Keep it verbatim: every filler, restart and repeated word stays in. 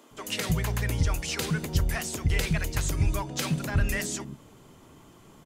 또 키워 왜곡된 이정표를 비춰 뱃속에 가득 찬 숨은 걱정 또 다른 내 속